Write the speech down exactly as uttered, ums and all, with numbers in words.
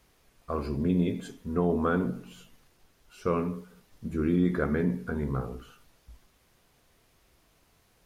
Els homínids no humans són jurídicament animals.